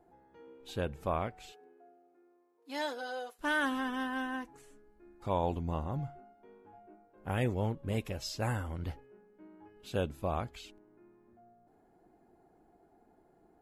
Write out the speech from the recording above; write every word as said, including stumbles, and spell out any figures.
said Fox. "Yo, Fox," called Mom. "I won't make a sound," said Fox.